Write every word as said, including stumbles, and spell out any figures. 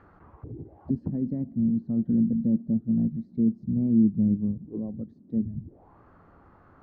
This hijacking resulted in the death of United States Navy diver Robert Stethem.